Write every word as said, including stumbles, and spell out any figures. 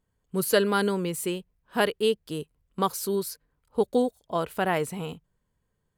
مسلمانوں میں سے ہر ایک کے مخصوص حقوق اور فرائض ہیں۔